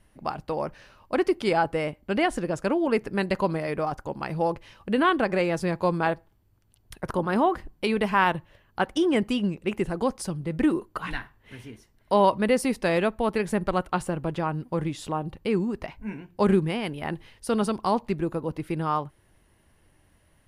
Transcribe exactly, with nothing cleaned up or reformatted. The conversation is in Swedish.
vart år. Och det tycker jag att det, och dels är det ganska roligt, men det kommer jag ju då att komma ihåg. Och den andra grejen som jag kommer att komma ihåg är ju det här att ingenting riktigt har gått som det brukar. Nej, precis. Och med det syftar jag då på till exempel att Azerbaijan och Ryssland är ute. Mm. Och Rumänien, sådana som alltid brukar gå till final.